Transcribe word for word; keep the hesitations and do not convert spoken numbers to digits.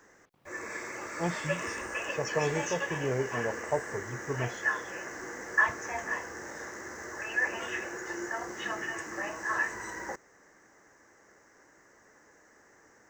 Ensuite, certains États fédérés ont leur propre diplomatie.